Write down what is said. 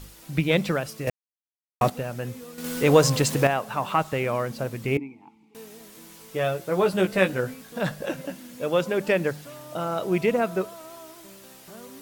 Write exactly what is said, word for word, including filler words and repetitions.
be interested about them, and it wasn't just about how hot they are inside of a dating app. Yeah, there was no Tinder. There was no Tinder. Uh, we did have the